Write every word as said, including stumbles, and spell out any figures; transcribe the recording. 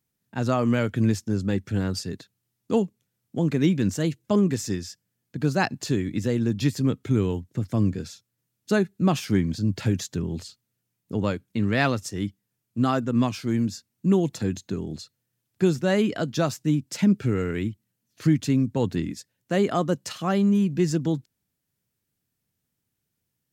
as our American listeners may pronounce it. Or one could even say funguses, because that too is a legitimate plural for fungus. So mushrooms and toadstools. Although in reality, neither mushrooms nor toadstools, because they are just the temporary fruiting bodies. They are the tiny visible